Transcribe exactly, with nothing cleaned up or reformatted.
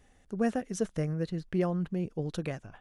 The weather is a thing that is beyond me altogether.